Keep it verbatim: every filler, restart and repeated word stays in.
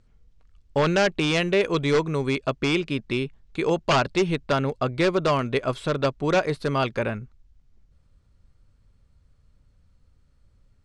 ਉਨ੍ਹਾਂ T and ਏ ਉਦਯੋਗ ਨੂੰ ਵੀ ਅਪੀਲ ਕੀਤੀ ਕਿ ਉਹ ਭਾਰਤੀ ਹਿੱਤਾਂ ਨੂੰ ਅੱਗੇ ਵਧਾਉਣ ਦੇ ਅਵਸਰ ਦਾ ਪੂਰਾ ਇਸਤੇਮਾਲ ਕਰਨ।